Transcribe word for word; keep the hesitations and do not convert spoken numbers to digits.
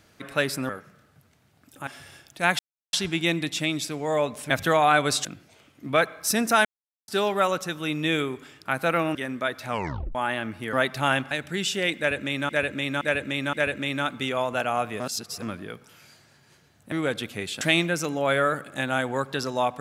place in the world. To actually begin to change the world. After all, I was, but since I'm still relatively new, I thought I'd begin by telling why I'm here. Right time. I appreciate that it may not, that it may not, that it may not, that it may not be all that obvious to some of you. Through education, trained as a lawyer, and I worked as a law